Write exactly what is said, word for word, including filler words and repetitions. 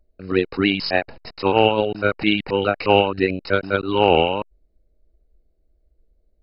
Every precept to all the people according to the law,